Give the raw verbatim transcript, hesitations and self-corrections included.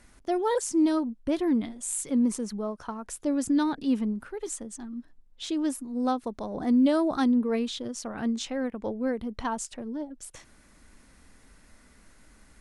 There was no bitterness in Missus Wilcox. There was not even criticism. She was lovable, and no ungracious or uncharitable word had passed her lips.